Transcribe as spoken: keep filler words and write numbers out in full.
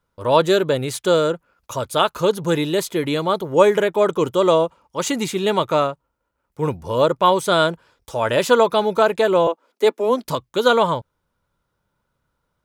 Roger Bannister खचाखच भरिल्ल्या स्टेडियमांत वर्ल्ड रॅकॉर्ड करतलो अशें दिशिल्लें म्हाका, पूण भर पावसान थोड्याशा लोकांमुखार केलो तें पळोवन थक्क जालों हांव.